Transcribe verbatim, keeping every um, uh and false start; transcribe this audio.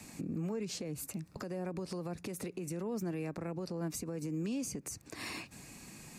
море счастья. Когда я работала в оркестре Эдди Рознера, я проработала там всего один месяц.